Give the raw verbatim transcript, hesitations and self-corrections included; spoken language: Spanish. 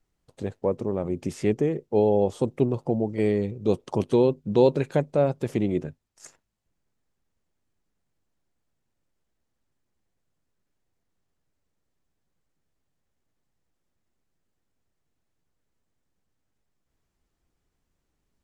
tres cuatro la veintisiete o son turnos como que dos, con todo, dos o tres cartas te finiquitan.